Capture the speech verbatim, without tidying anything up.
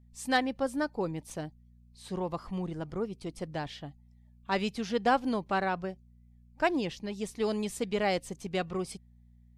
с нами познакомиться», — сурово хмурила брови тетя Даша. «А ведь уже давно пора бы. Конечно, если он не собирается тебя бросить